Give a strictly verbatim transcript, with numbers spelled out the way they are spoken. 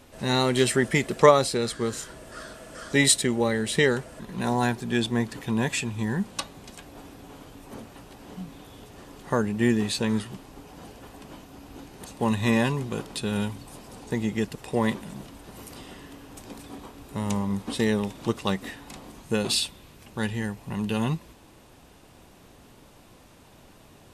Now just repeat the process with these two wires here. Now all I have to do is make the connection here. Hard to do these things with one hand, but uh, I think you get the point. Um, see, it'll look like this right here when I'm done.